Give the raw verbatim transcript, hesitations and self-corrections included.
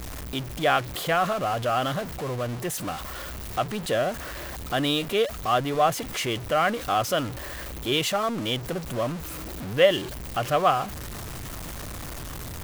इत्याख्याः राजानः कुर्वन्ति स्म। अपि च अनेके आदिवासिक्षेत्राणि आसन् येषां नेतृत्वं वेल् अथवा